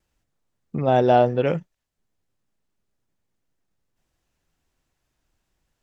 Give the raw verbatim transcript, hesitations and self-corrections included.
Malandro.